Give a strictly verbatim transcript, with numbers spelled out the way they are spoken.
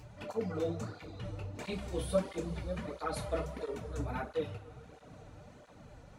खूब लोग दीप उत्सव के रूप में, प्रकाश पर्व के रूप में मनाते हैं।